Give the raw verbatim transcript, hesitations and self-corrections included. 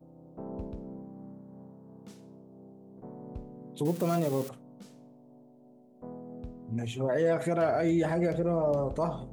سقوط تمانية برضه. ماشي، هو اي اخرها، اي حاجه اخرها طه.